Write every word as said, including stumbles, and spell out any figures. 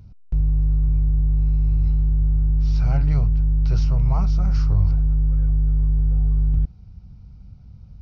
салют ты с ума сошел